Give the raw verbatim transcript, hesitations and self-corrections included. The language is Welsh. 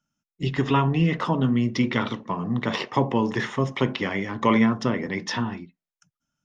I gyflawni economi di-garbon, gall pobl ddiffodd plygiau a goleuadau yn eu tai.